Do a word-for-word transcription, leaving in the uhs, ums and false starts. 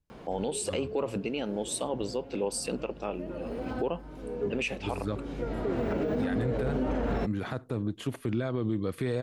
ما هو نص اي اه كرة في الدنيا نصها بالظبط اللي هو السنتر بتاع ال- الكرة ده مش هيتحرك. بالظبط. يعني انت مش حتى بتشوف في اللعبه بيبقى فيها